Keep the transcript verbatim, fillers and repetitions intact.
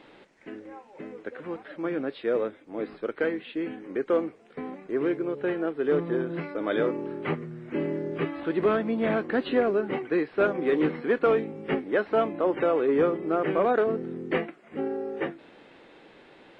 Так вот мое начало, мой сверкающий бетон и выгнутый на взлете самолет. Судьба меня качала, да и сам я не святой, я сам толкал ее на поворот.